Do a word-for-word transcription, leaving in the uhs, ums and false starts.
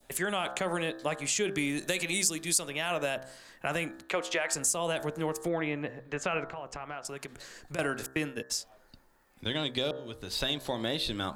If you're not covering it like you should be, they can easily do something out of that. And I think Coach Jackson saw that with North Forney and decided to call a timeout so they could better defend this. They're going to go with the same formation Mount